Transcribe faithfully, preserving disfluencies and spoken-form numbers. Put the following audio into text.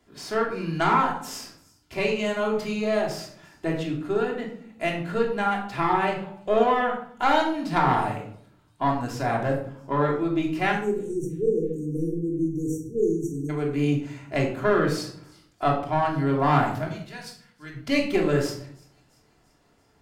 certain knots, K N O T S, that you could and could not tie or untie on the Sabbath, or it would be counted as work and then it would be displeased and there would be a curse upon your life. I mean, just ridiculous